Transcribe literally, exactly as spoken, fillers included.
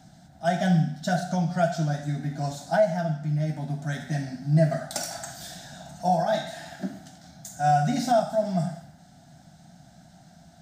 I can just congratulate you because I haven't been able to break them, never. All right, uh, these are from